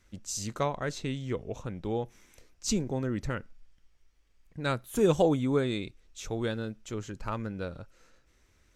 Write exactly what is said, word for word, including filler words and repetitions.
极高，而且有很多进攻的 return。那最后一位球员呢，就是他们的